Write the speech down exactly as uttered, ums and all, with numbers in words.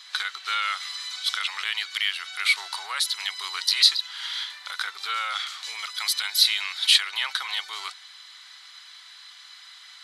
Когда, скажем, Леонид Брежнев пришел к власти, мне было десять, а когда умер Константин Черненко, мне было